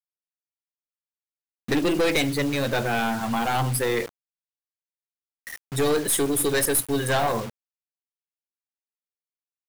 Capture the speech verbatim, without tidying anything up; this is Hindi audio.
बिल्कुल कोई टेंशन नहीं होता था, हम आराम से जो शुरू सुबह से स्कूल जाओ